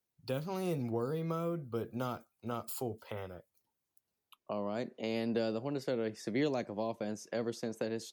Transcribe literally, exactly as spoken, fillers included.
Definitely in worry mode, but not not full panic. All right, and uh, the Hornets had a severe lack of offense ever since that his